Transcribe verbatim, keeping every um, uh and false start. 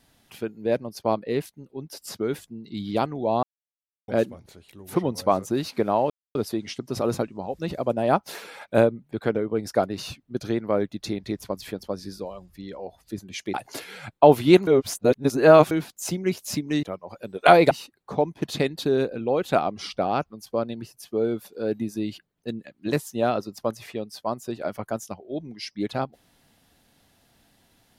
finden werden, und zwar am elften und zwölften Januar äh, fünfundzwanzig, genau. Deswegen stimmt das alles halt überhaupt nicht. Aber naja, ähm, wir können da übrigens gar nicht mitreden, weil die T N T zwanzig vierundzwanzig-Saison irgendwie auch wesentlich später. Auf jeden Fall ne, ziemlich, ziemlich dann auch endet. Aber egal, kompetente Leute am Start, und zwar nämlich die zwölf, äh, die sich im letzten Jahr, also zwanzig vierundzwanzig, einfach ganz nach oben gespielt haben.